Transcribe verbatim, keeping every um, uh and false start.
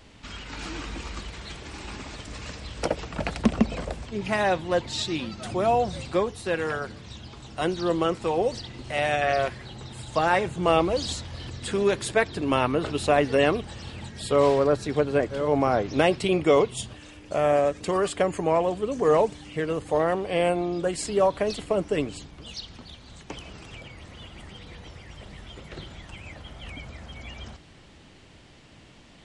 We have, let's see, twelve goats that are under a month old, uh, five mamas, two expectant mamas besides them. So let's see, what is that? Oh my, nineteen goats. Uh, tourists come from all over the world here to the farm, and they see all kinds of fun things.